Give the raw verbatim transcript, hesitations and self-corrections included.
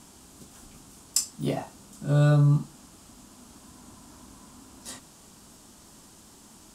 yeah. Um,